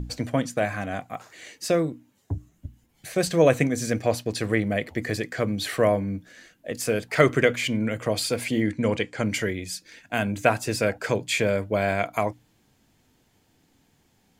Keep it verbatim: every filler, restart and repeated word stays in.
Interesting points there, Hannah. So, first of all, I think this is impossible to remake because it comes from, it's a co-production across a few Nordic countries, and that is a culture where I'll